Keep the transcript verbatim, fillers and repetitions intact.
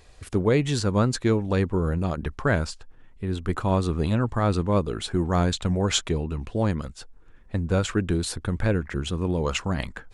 If the wages of unskilled labor are not depressed, it is because of the enterprise of others who rise to more skilled employments, and thus reduce the competitors of the lowest rank.